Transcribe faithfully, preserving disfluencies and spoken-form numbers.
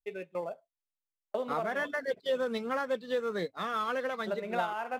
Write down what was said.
ചെയ്തിട്ടുള്ളത്. അവരല്ല തെറ്റ് ചെയ്തത്, നിങ്ങളാ തെറ്റ് ചെയ്തത്. ആ ആളുകളെ നിങ്ങൾ ആരുടെ